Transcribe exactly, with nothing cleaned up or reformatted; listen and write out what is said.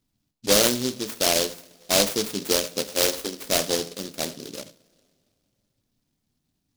During his disguise also suggests that Harrison traveled in incognito.